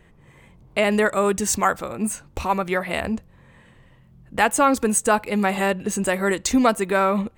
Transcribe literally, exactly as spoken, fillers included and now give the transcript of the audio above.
and their ode to smartphones, Palm of Your Hand. That song's been stuck in my head since I heard it two months ago,